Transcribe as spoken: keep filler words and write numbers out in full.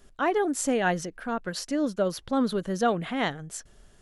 I don't say Isaac Cropper steals those plums with his own hands.